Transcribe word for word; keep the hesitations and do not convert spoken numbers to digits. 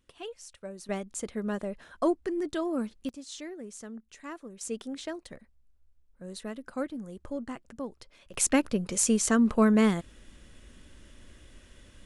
"Haste, Rose-Red," said her mother. "Open the door. It is surely some traveler seeking shelter." Rose-Red accordingly pulled back the bolt, expecting to see some poor man.